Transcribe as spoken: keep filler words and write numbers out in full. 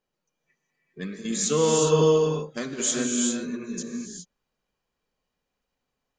When he saw Henderson in his